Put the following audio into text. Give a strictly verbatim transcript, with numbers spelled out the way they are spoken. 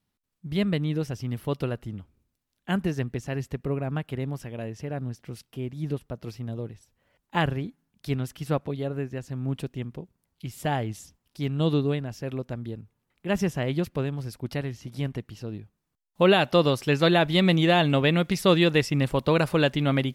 Bienvenidos a Cinefoto Latino. Antes de empezar este programa queremos agradecer a nuestros queridos patrocinadores. Arri, quien nos quiso apoyar desde hace mucho tiempo, y Sais, quien no dudó en hacerlo también. Gracias a ellos podemos escuchar el siguiente episodio. Hola a todos, les doy la bienvenida al noveno episodio de Cinefotógrafo Latinoamericano.